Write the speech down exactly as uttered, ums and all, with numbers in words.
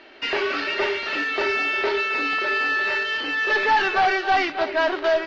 بکر بر زی بکر بر